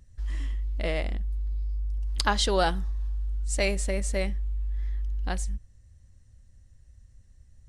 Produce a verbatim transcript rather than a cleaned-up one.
Eh, ayuda. Sí, sí, sí. Así.